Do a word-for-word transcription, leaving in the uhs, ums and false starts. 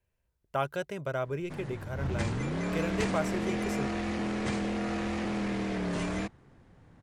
ताक़त ऐं बराबरीअ खे ॾेखारण लाइ किरंदे पासे जी हिक सिल